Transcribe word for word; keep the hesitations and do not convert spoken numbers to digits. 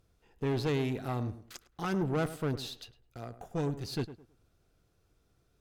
There's a um, unreferenced uh, quote that says,